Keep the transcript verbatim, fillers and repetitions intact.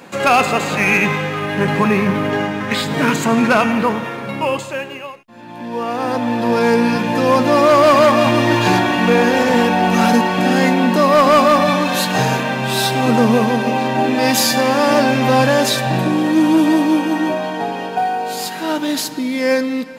Estás así, Econí, estás sangrando, oh Señor. Cuando el dolor me parta en dos, solo me salvarás tú. Sabes bien